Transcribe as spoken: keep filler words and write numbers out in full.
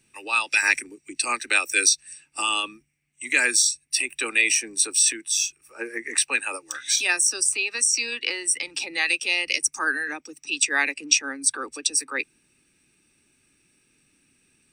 a while back, and we, we talked about this. Um, you guys take donations of suits. Explain how that works. Yeah, so Save a Suit is in Connecticut. It's partnered up with Patriotic Insurance Group, which is a great